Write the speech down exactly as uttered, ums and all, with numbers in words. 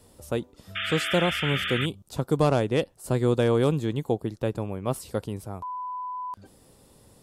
ださい。そしたらその人に着払いで作業代をよんじゅうにこ送りたいと思います。ヒカキンさん。